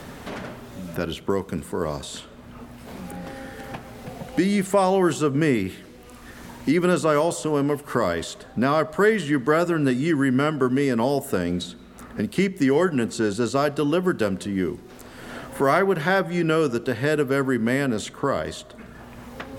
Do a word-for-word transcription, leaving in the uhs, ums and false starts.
that is broken for us. Be ye followers of me, even as I also am of Christ. Now I praise you, brethren, that ye remember me in all things, and keep the ordinances as I delivered them to you. For I would have you know that the head of every man is Christ,